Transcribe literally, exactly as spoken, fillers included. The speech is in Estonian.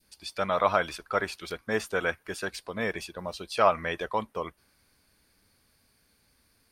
siis täna rahalised karistused meestele, kes eksponeerisid oma sotsiaalmeediakontol